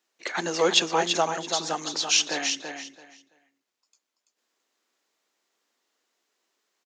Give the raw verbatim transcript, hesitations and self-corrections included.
eine solche Weinsammlung zusammenzustellen.